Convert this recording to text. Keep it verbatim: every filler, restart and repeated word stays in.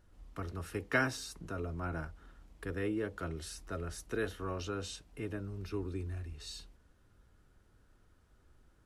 per no fer cas de la mare, que deia que els de les Tres Roses eren uns ordinaris.